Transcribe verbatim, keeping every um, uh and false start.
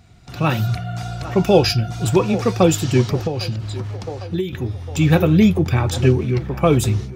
Plain. Proportionate. Is what you propose to do proportionate? Legal. Do you have a legal power to do what you're proposing?